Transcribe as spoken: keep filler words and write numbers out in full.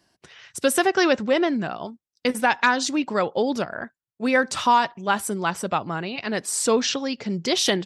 Specifically with women, though, is that as we grow older, we are taught less and less about money, and it's socially conditioned